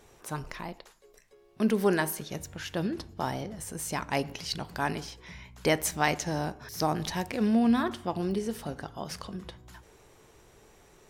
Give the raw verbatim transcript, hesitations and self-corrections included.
Achtsamkeit. Und du wunderst dich jetzt bestimmt, weil es ist ja eigentlich noch gar nicht der zweite Sonntag im Monat, warum diese Folge rauskommt.